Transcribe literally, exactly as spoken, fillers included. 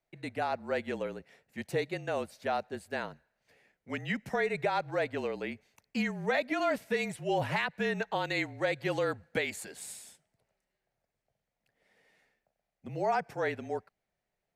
to God regularly. If you're taking notes, jot this down. When you pray to God regularly, irregular things will happen on a regular basis. The more I pray, the more